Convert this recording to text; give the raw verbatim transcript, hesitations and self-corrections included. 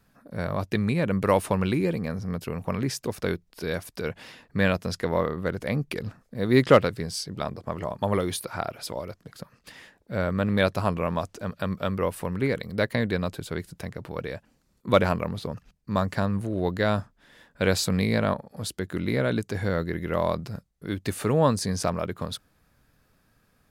Och att det är mer den bra formuleringen som jag tror en journalist ofta är ute efter, mer än att den ska vara väldigt enkel. Det är klart att det finns ibland att man vill ha, man vill ha just det här svaret. Liksom. Men mer att det handlar om att en, en, en bra formulering. Där kan ju det naturligtvis vara viktigt att tänka på vad det, vad det handlar om och så. Man kan våga resonera och spekulera i lite högre grad utifrån sin samlade kunskap.